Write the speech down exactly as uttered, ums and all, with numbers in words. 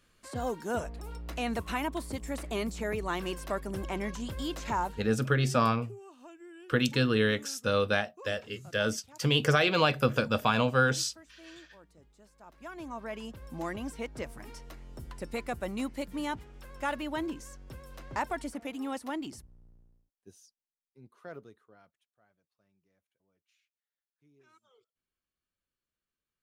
So good. And the pineapple citrus and cherry limeade sparkling energy each have... It is a pretty song. Pretty good lyrics, though, that that it does to me, because I even like the, the the final verse. Or to just stop yawning already, mornings hit different. To pick up a new pick-me-up, gotta be Wendy's. At participating U S Wendy's. This incredibly corrupt private playing gift, which he is...